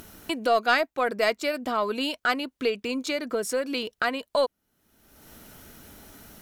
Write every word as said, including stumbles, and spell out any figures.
तीं दोगांय पडद्याचेर धांवलीं आनी प्लेटींचेर घसरलीं आनी ओह!